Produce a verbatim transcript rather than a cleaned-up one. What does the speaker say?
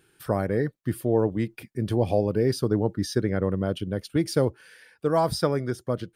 Friday before a week into a holiday, so they won't be sitting, I don't imagine, next week. So they're off selling this budget